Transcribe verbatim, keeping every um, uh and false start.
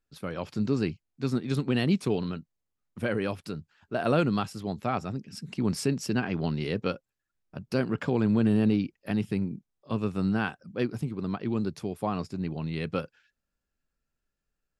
very often, does he? He doesn't he doesn't win any tournament very often, let alone a Masters one thousand. I think, I think he won Cincinnati one year, but I don't recall him winning any anything other than that. I think he won the he won the Tour Finals, didn't he, one year? But